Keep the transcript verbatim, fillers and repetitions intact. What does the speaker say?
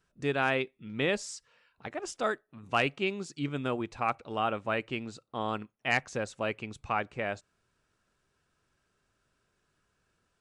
Did I miss? I got to start Vikings, even though we talked a lot of Vikings on Access Vikings podcast.